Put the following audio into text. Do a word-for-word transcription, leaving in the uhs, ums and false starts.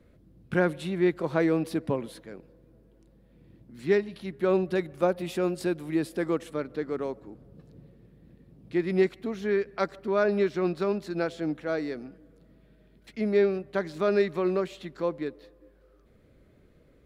prawdziwie kochający Polskę. Wielki Piątek dwa tysiące dwudziestego czwartego roku, kiedy niektórzy aktualnie rządzący naszym krajem w imię tak zwanej wolności kobiet